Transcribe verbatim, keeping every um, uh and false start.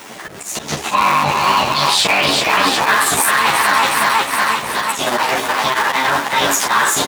Sure, you got